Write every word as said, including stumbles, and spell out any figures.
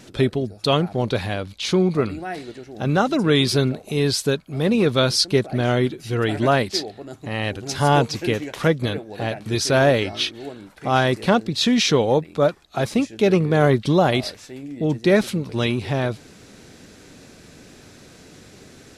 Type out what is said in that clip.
People don't want to have children. Another reason is that many of us get married very late, and it's hard to get pregnant at this age. I can't be too sure, but I think getting married late will definitely have